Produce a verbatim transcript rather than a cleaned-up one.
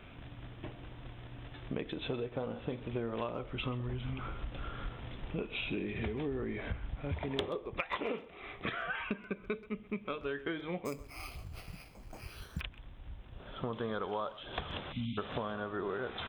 Makes it so they kind of think that they're alive for some reason. Let's see here, where are you? How can you, oh, oh, there goes one. That's one thing I had to watch. They're flying everywhere. That's